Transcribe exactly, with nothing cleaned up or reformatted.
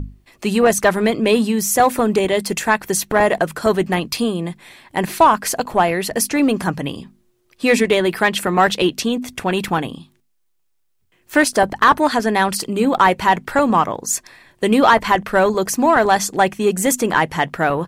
The U S government may use cell phone data to track the spread of COVID nineteen, and Fox acquires a streaming company. Here's your Daily Crunch for March eighteenth, twenty twenty. First up, Apple has announced new iPad Pro models. The new iPad Pro looks more or less like the existing iPad Pro,